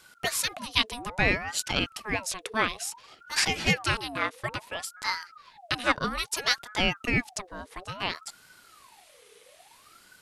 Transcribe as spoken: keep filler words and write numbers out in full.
by simply getting the bearers to enter once or twice, you should have done enough for the first day, and have only to make the day comfortable for the head.